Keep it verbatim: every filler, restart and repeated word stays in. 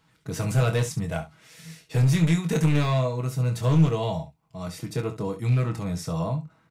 그 성사가 됐습니다. 현직 미국 대통령으로서는 처음으로 어, 실제로 또 육로를 통해서